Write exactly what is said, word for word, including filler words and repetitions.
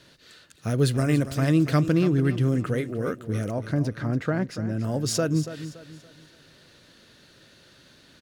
I was running a planning company. We were doing great work. We had all kinds of contracts. And then all of a sudden,